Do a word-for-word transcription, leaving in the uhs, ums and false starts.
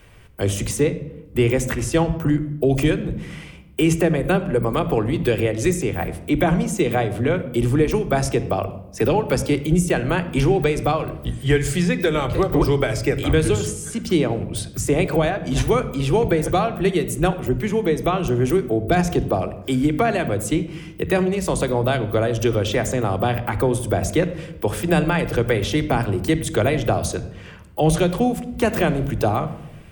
Un succès, des restrictions plus aucune. Et c'était maintenant le moment pour lui de réaliser ses rêves. Et parmi ces rêves-là, il voulait jouer au basketball. C'est drôle parce qu'initialement, il jouait au baseball. Il a le physique de l'emploi pour oui. jouer au basket. Il mesure six pieds onze. C'est incroyable. Il jouait, il jouait au baseball, puis là, il a dit non, je veux plus jouer au baseball, je veux jouer au basketball. Et il n'est pas allé à moitié. Il a terminé son secondaire au Collège du Rocher à Saint-Lambert à cause du basket pour finalement être repêché par l'équipe du Collège Dawson. On se retrouve quatre années plus tard.